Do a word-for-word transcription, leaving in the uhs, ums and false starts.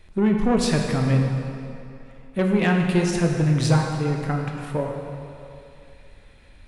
The reports had come in. Every anarchist had been exactly accounted for.